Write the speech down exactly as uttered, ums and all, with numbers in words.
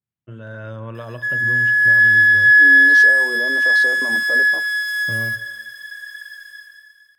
ولا ولا علاقتك بيهم شكلها عامل ازاي؟ مش قوي لان شخصياتنا مختلفة. اه.